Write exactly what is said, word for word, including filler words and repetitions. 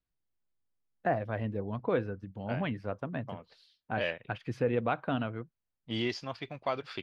É, vai render alguma coisa, de bom ou É, ruim, exatamente. pronto. Acho, É, acho que seria bacana, viu? e esse não fica um quadro